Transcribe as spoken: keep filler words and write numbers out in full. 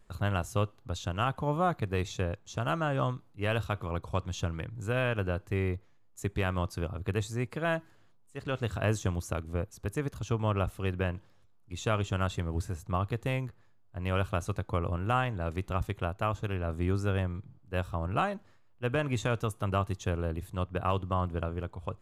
תכנן לעשות בשנה הקרובה, כדי ששנה מהיום יהיה לך כבר לקוחות משלמים. זה לדעתי ציפייה מאוד סבירה, וכדי שזה יקרה, צריך להיות לך איזשהו מושג, וספציפית חשוב מאוד להפריד בין גישה ראשונה שהיא מבוססת מרקטינג, אני הולך לעשות הכל אונליין, להביא טראפיק לאתר שלי, להביא יוזרים דרך האונליין, לבין גישה יותר סטנדרטית של לפנות ב-outbound ולהביא לקוחות.